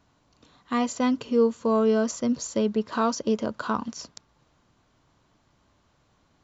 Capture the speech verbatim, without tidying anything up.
I thank you for your sympathy because it counts.